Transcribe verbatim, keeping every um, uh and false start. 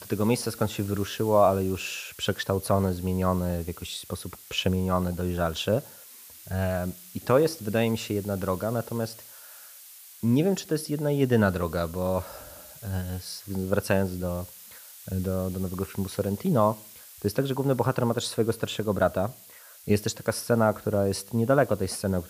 do tego miejsca, skąd się wyruszyło, ale już przekształcone, zmienione, w jakiś sposób przemienione, dojrzalsze. I to jest, wydaje mi się, jedna droga, natomiast nie wiem, czy to jest jedna jedyna droga, bo wracając do, do, do nowego filmu Sorrentino, to jest tak, że główny bohater ma też swojego starszego brata. Jest też taka scena, która jest niedaleko tej sceny,